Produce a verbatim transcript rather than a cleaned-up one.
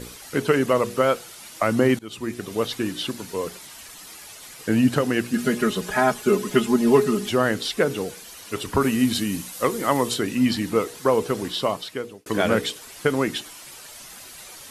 Let me tell you about a bet I made this week at the Westgate Superbook. And you tell me if you think there's a path to it, because when you look at the Giants' schedule, it's a pretty easy, I don't think I want to say easy, but relatively soft schedule for Got the it. next ten weeks.